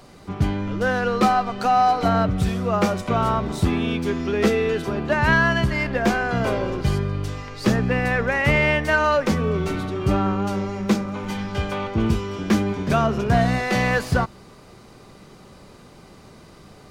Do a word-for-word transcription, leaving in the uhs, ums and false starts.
A little lover called up to us from a secret place way down in the dust. Said there ain't no use to run, 'cause the last song